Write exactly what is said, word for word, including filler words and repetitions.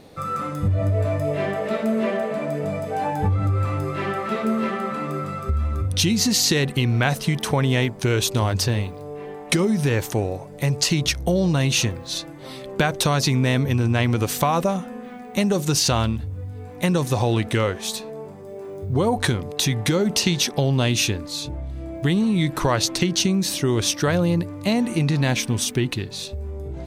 Jesus said in Matthew twenty-eight, verse nineteen, "Go therefore and teach all nations, baptizing them in the name of the Father, and of the Son, and of the Holy Ghost." Welcome to Go Teach All Nations, bringing you Christ's teachings through Australian and international speakers.